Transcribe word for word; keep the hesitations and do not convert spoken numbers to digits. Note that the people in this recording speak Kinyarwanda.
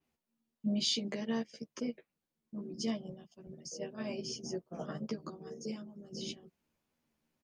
imishinga yari afite mu bijyanye na farumasi yabaye ayishyize ku ruhande ngo abanze yamamaze ijambo